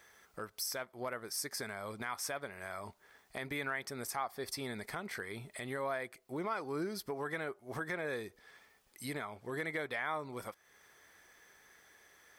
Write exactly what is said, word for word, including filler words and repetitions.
or seven, whatever, six and oh, now seven and oh, and being ranked in the top fifteen in the country. And you're like, we might lose, but we're going to, we're going to, you know, we're going to go down with a